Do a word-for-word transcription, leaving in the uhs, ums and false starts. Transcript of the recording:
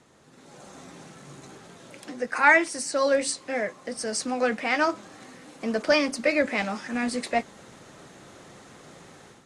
The car is a solar, or it's a smaller panel, and the plane it's a bigger panel, and I was expecting